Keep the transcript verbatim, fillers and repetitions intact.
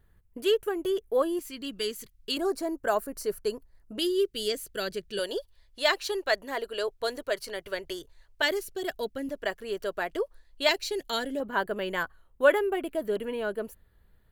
G twenty OECD based erosion profit shifting BEPS ప్రాజెక్టులోని action పద్నాలుగులో పొందుపరచినటువంటి పరస్పర ఒప్పంద ప్రక్రియతోపాటు యాక్షన్ ఆరులో భాగమైన ఒడంబడిక దుర్వినియోగం